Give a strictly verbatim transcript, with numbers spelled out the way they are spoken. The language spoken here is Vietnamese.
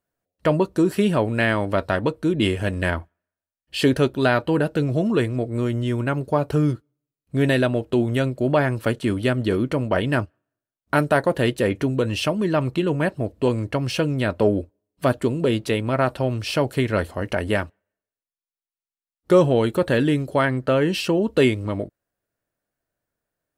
trong bất cứ khí hậu nào và tại bất cứ địa hình nào. Sự thật là tôi đã từng huấn luyện một người nhiều năm qua thư. Người này là một tù nhân của bang phải chịu giam giữ trong bảy năm. Anh ta có thể chạy trung bình sáu mươi lăm ki lô mét một tuần trong sân nhà tù và chuẩn bị chạy marathon sau khi rời khỏi trại giam. Cơ hội có thể liên quan tới số tiền mà một